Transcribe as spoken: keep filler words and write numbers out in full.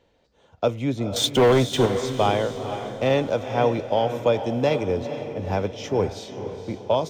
of using stories to inspire, and of how we all fight the negatives and have a choice. We also